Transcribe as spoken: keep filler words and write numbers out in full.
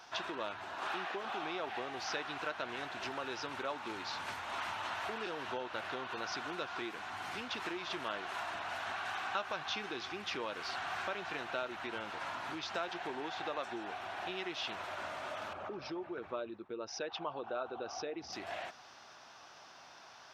titular, enquanto o meia Albano segue em tratamento de uma lesão grau dois. O Leão volta a campo na segunda-feira, vinte e três de maio, a partir das vinte horas, para enfrentar o Ipiranga, no Estádio Colosso da Lagoa, em Erechim. O jogo é válido pela sétima rodada da Série C.